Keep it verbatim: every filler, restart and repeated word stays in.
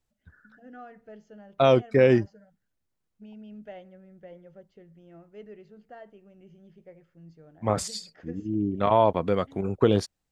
Non ho il personal Ah, trainer, ok. ma sono- mi, mi impegno, mi impegno, faccio il mio. Vedo i risultati, quindi significa che funziona. Ma Così, sì, così. no, vabbè, ma comunque le-